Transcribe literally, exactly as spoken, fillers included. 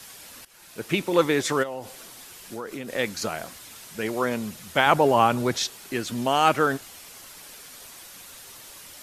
The people of Israel were in exile. They were in Babylon, which is modern